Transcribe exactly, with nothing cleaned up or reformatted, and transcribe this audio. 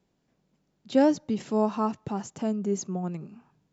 just before half past ten this morning